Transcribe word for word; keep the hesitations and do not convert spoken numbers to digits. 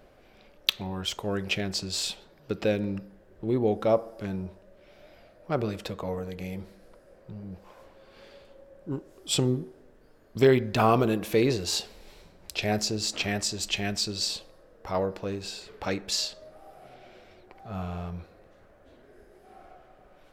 or scoring chances. But then we woke up and I believe took over the game. Some very dominant phases. Chances, chances, chances, power plays, pipes. Um,